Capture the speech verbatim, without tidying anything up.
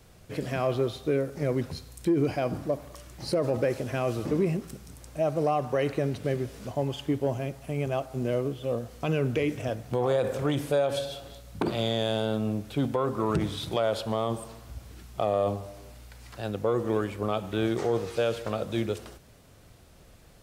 Vacant houses, there, you know, we do have look, several vacant houses. Do we have a lot of break-ins, maybe the homeless people hang, hanging out in those? Or I know Dayton had. Well, we had three thefts and two burglaries last month, uh, and the burglaries were not due, or the thefts were not due to